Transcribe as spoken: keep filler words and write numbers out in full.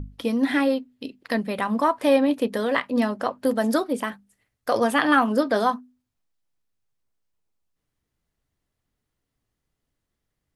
Kiến hay cần phải đóng góp thêm ấy thì tớ lại nhờ cậu tư vấn giúp thì sao? Cậu có sẵn lòng giúp tớ không?